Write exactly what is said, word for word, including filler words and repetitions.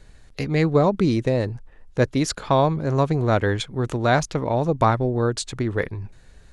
It may well be, then, that these calm and loving letters were the last of all the Bible words to be written.